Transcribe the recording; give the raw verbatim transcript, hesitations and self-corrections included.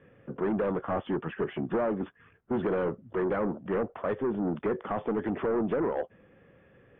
bring down the cost of your prescription drugs, who's going to bring down, you know, prices and get costs under control in general.